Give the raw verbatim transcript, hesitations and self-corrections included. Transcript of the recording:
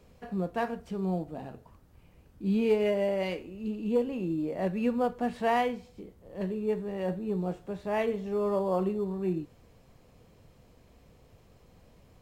Matava-se um barco. E, e ali havia uma passagem, ali havia umas passagens ali o rio.